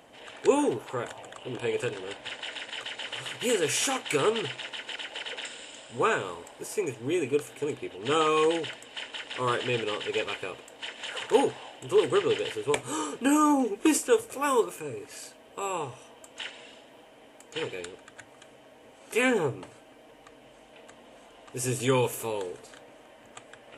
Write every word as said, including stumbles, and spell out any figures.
Ooh, crap. I wasn't paying attention there. He has a shotgun! Wow, this thing is really good for killing people. No! Alright, maybe not. They get back up. Oh, there's little gribbly bits as well. No! Mister Flowerface! Oh. They're not getting up. Damn! This is your fault.